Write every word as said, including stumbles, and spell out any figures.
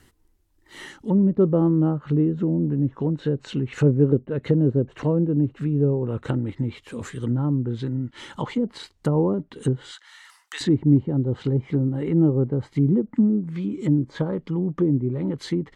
Unmittelbar nach Lesungen bin ich grundsätzlich verwirrt, erkenne selbst Freunde nicht wieder oder kann mich nicht auf ihre Namen besinnen. Auch jetzt dauert es, bis ich mich an das Lächeln erinnere, das die Lippen wie in Zeitlupe in die Länge zieht,